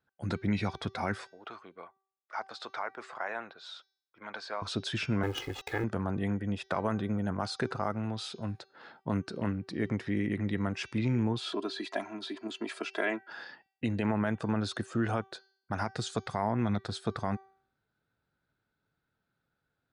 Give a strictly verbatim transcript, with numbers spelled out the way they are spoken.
Und da bin ich auch total froh darüber. Hat was total Befreiendes, wie man das ja auch so zwischenmenschlich kennt, wenn man irgendwie nicht dauernd irgendwie eine Maske tragen muss und, und, und irgendwie irgendjemand spielen muss oder sich denken muss, ich muss mich verstellen. In dem Moment, wo man das Gefühl hat, man hat das Vertrauen, man hat das Vertrauen